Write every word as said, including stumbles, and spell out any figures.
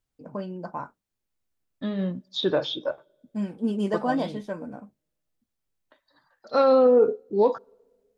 婚姻的话。嗯，是的，是的。嗯，你你的观点是什么呢？呃，我